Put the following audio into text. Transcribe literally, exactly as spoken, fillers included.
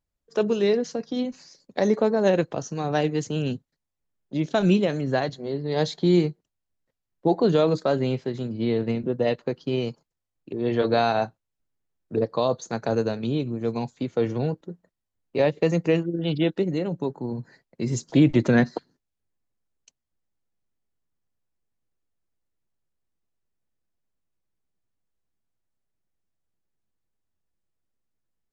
tabuleiro, só que ali com a galera. Passa uma vibe assim de família, amizade mesmo. Eu acho que poucos jogos fazem isso hoje em dia. Eu lembro da época que eu ia jogar Black Ops na casa do amigo, jogar um FIFA junto. E eu acho que as empresas hoje em dia perderam um pouco esse espírito, né?